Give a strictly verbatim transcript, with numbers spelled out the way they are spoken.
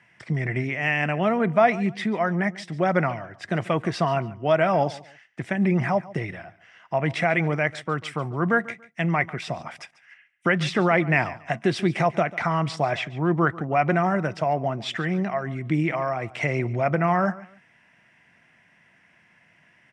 community, and I want to invite you to our next webinar. It's going to focus on what else? Defending health data. I'll be chatting with experts from Rubrik and Microsoft. Register right now at thisweekhealth.com slash Rubrik webinar. That's all one string, R U B R I K webinar.